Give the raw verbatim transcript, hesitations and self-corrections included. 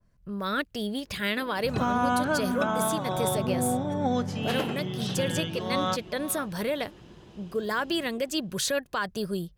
मां टीवी ठाहिण वारे माण्हूअ जो चहिरो ॾिसी नथे सघियसि, पर हुन कीचड़ जे किननि चिटनि सां भरियल गुलाबी रंग जी बुशर्ट पाती हुई।